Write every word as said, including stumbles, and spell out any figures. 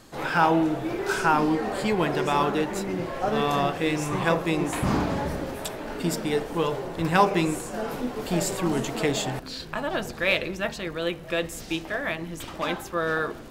how how he went about it uh, in helping peace be well in helping peace through education. I thought it was great. He was actually a really good speaker, and his points were